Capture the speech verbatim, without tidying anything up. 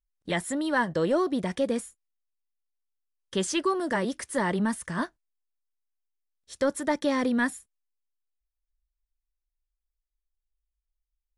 休みは土曜日だけです。消しゴムがいくつありますか？一つだけあります。